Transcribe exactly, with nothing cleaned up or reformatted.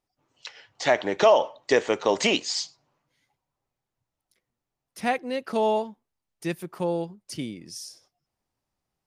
Technical difficulties. Technical difficulties.